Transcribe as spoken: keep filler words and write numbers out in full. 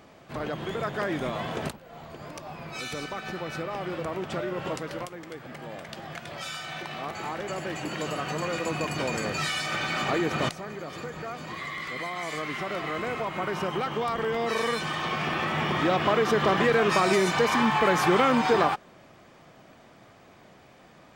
La primera caída. Es el máximo escenario de la lucha libre profesional en México. La Arena México de la Colonia de los Doctores. Ahí está Sangre Azteca. Se va a realizar el relevo. Aparece Black Warrior. Y aparece también el Valiente. Es impresionante la...